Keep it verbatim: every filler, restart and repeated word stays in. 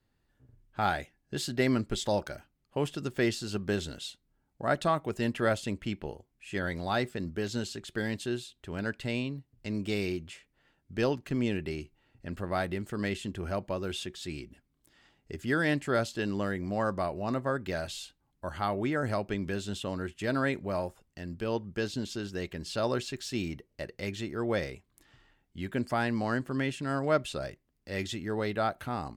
Hi, this is Damon Pistolka, host of The Faces of Business, where I talk with interesting people, sharing life and business experiences to entertain, engage, build community, and provide information to help others succeed. If you're interested in learning more about one of our guests or how we are helping business owners generate wealth and build businesses they can sell or succeed at Exit Your Way, you can find more information on our website, exit your way dot com.